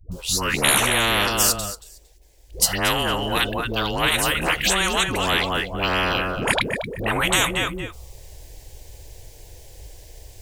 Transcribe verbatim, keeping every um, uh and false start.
Psychiatrist. Tell what, what their life actually looked like. Uh, and we do.